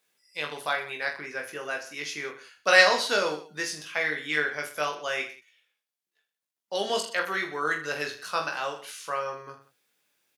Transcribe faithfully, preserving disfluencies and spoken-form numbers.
amplifying the inequities. I feel that's the issue. But I also, this entire year, have felt like almost every word that has come out from